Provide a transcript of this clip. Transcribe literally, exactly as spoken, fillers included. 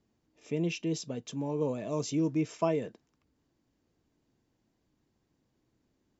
Finish this by tomorrow or else you'll be fired